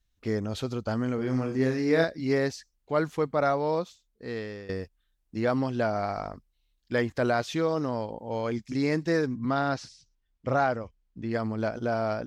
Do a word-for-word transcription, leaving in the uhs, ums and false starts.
que nosotros también lo vivimos el día a día, y es, ¿cuál fue para vos, eh, digamos, la, la instalación o, o el cliente más raro, digamos, la, la,